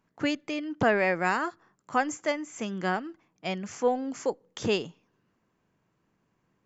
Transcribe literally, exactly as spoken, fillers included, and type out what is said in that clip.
Quentin Pereira, Constance Singam and Foong Fook Kay